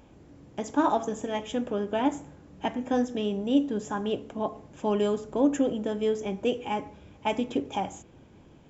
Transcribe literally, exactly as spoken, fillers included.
as part of the selection process applicants may need to submit portfolios go through interviews and take at aptitude tests